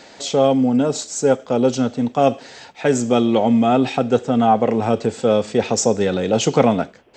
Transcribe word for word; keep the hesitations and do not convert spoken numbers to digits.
منسق لجنة إنقاذ حزب العمال حدثنا عبر الهاتف في حصادية ليلى. شكرا لك.